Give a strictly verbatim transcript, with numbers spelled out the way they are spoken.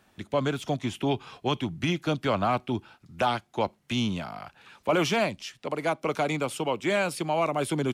O Palmeiras conquistou ontem o bicampeonato da Copinha. Valeu, gente. Muito obrigado pelo carinho da sua audiência. Uma hora mais um minuto.